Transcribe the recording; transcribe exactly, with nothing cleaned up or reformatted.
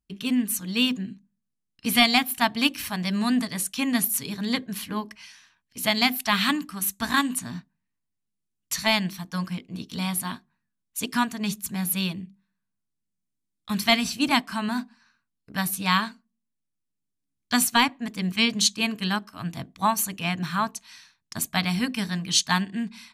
beginnen zu leben. Wie sein letzter Blick von dem Munde des Kindes zu ihren Lippen flog, wie sein letzter Handkuss brannte. Tränen verdunkelten die Gläser. Sie konnte nichts mehr sehen. Und wenn ich wiederkomme, übers Jahr? Das Weib mit dem wilden Stirngelock und der bronzegelben Haut, das bei der Hökerin gestanden,